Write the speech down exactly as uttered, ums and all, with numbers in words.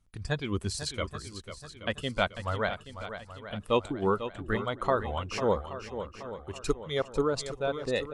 Contented with this discovery, I came back to my raft and fell to work to bring my cargo on shore, which took me up the rest of that day.